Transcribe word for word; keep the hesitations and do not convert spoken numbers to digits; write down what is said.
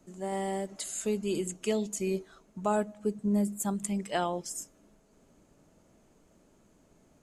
That Freddie is guilty, Bart witnessed something else.